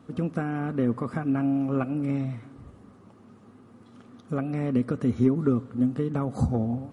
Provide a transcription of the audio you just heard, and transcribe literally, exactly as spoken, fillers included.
Chúng ta đều có khả năng lắng nghe, lắng nghe để có thể hiểu được những cái đau khổ